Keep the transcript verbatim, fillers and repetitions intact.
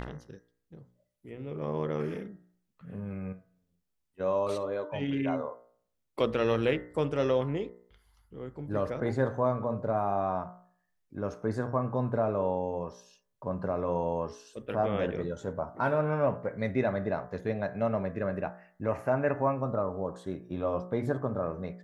Entonces, yo, viéndolo ahora bien. Mm, yo lo veo complicado. Y contra los Lakers, contra los Knicks, lo veo complicado. Los Pacers juegan contra. Los Pacers juegan contra los. Contra los contra Thunder, que yo sepa. Ah, no, no, no. Mentira, mentira. Te estoy enga... No, no, mentira, mentira. Los Thunder juegan contra los Wolves, sí. Y los Pacers contra los Knicks.